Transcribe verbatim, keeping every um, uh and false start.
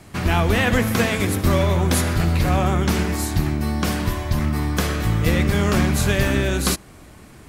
Now everything is pros and cons. Ignorance is